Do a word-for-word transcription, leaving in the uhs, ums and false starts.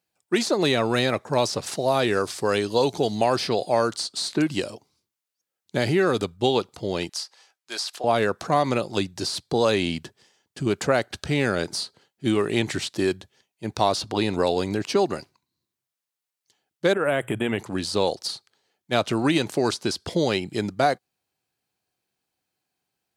Recently, I ran across a flyer for a local martial arts studio. Now, here are the bullet points this flyer prominently displayed to attract parents who are interested in possibly enrolling their children. Better academic results. Now, to reinforce this point, in the back